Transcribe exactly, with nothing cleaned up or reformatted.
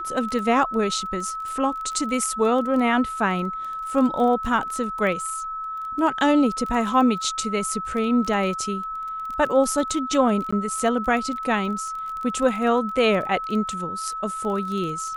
of devout worshippers flocked to this world-renowned fane from all parts of Greece, not only to pay homage to their supreme deity, but also to join in the celebrated games which were held there at intervals of four years.